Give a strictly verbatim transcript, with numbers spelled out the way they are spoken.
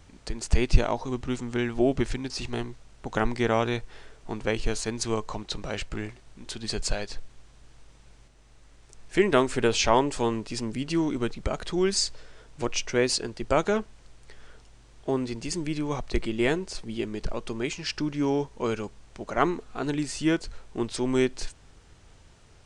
den State hier auch überprüfen will, wo befindet sich mein Programm gerade und welcher Sensor kommt zum Beispiel zu dieser Zeit. Vielen Dank für das Schauen von diesem Video über Debug-Tools, Watch, Trace und Debugger. Und in diesem Video habt ihr gelernt, wie ihr mit Automation Studio euer Programm analysiert und somit